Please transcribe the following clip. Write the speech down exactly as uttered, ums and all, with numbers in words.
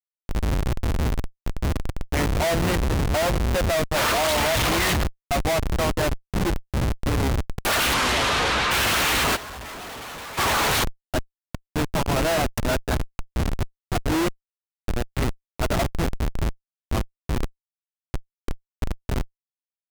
all this, all the stuff I was like, oh, that's weird. I watched all that.